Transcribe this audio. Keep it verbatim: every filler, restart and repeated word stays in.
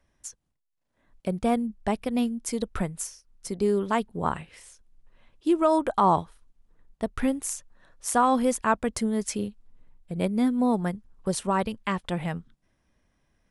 and then beckoning to the prince to do likewise. He rode off. The prince saw his opportunity, and in a moment was riding after him.